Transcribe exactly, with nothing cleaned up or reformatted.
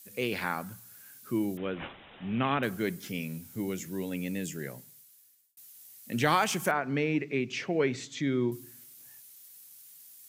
Ahab, who was not a good king who was ruling in Israel. And Jehoshaphat made a choice to